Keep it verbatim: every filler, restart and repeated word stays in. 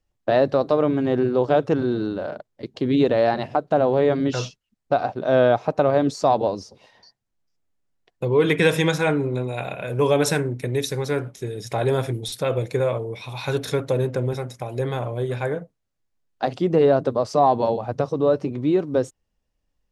فهي تعتبر من اللغات ال- الكبيرة يعني، حتى لو هي طب مش سهل آه، حتى لو هي مش صعبة قصدي. طب قول لي كده، في مثلا لغة مثلا كان نفسك مثلا تتعلمها في المستقبل كده، او حاطط خطة ان انت مثلا تتعلمها او اي حاجة؟ أكيد هي هتبقى صعبة وهتاخد وقت كبير، بس